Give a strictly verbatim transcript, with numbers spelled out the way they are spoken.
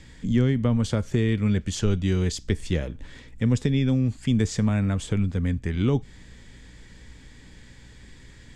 Y hoy vamos a hacer un episodio especial. Hemos tenido un fin de semana absolutamente loco.